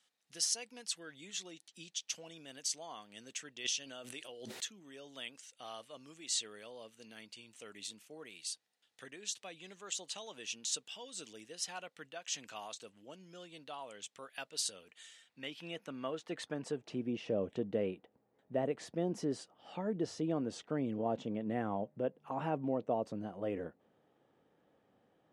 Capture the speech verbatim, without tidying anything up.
The segments were usually each twenty minutes long, in the tradition of the old two-reel length of a movie serial of the nineteen thirties and forties. Produced by Universal Television, supposedly this had a production cost of one million dollars per episode, making it the most expensive T V show to date. That expense is hard to see on the screen watching it now, but I'll have more thoughts on that later.